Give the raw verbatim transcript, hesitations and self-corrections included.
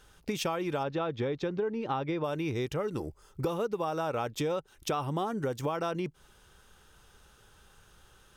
શક્તિશાળી રાજા જયચંદ્રની આગેવાની હેઠળનું ગહદવાલા રાજ્ય ચાહમાન રજવાડાની